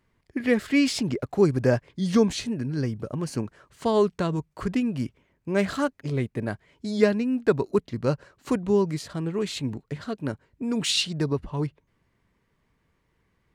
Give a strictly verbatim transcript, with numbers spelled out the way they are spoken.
ꯔꯦꯐ꯭ꯔꯤꯁꯤꯡꯒꯤ ꯑꯀꯣꯏꯕꯗ ꯌꯣꯝꯁꯤꯟꯗꯨꯅ ꯂꯩꯕ ꯑꯃꯁꯨꯡ ꯐꯥꯎꯜ ꯇꯥꯕ ꯈꯨꯗꯤꯡꯒꯤ ꯉꯥꯏꯍꯥꯛ ꯂꯩꯇꯅ ꯌꯥꯅꯤꯡꯗꯕ ꯎꯠꯂꯤꯕ ꯐꯨꯠꯕꯣꯜꯒꯤ ꯁꯥꯟꯅꯔꯣꯏꯁꯤꯡꯕꯨ ꯑꯩꯍꯥꯛꯅ ꯅꯨꯡꯁꯤꯗꯕ ꯐꯥꯎꯏ ꯫